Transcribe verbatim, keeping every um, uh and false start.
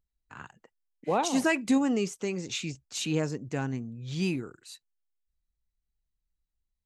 God. Wow. She's like doing these things that she's she hasn't done in years.